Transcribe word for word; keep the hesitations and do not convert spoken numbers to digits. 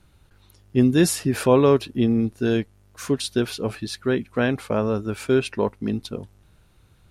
In this he followed in the footsteps of his great-grandfather, the first Lord Minto.